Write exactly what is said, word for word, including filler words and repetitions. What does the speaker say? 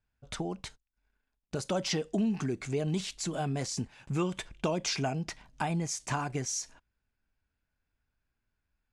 Tod? Das deutsche Unglück wäre nicht zu ermessen, wird Deutschland eines Tages